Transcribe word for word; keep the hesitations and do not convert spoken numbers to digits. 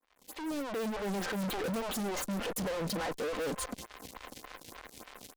Baby is going to eventually sneak its way into my favorites.